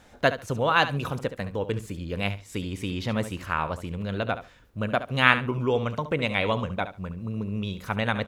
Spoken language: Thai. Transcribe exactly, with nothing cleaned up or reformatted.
แต่สมมติว่าอาจจะมีคอนเซ็ปต์แต่งตัวเป็นสียังไงสีสีใช่ไหมสีขาวกับสีน้ำเงินแล้วแบบเหมือนแบบงานรวมๆมันต้องเป็นยังไงว่าเหมือนแบบเหมือนมึงมึงมีคำแนะนำไหม